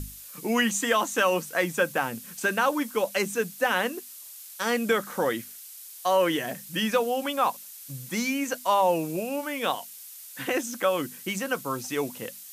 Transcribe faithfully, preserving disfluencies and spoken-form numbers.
We see ourselves a Zidane. So now we've got a Zidane and a Cruyff. Oh, yeah. These are warming up. These are warming up. Let's go. He's in a Brazil kit.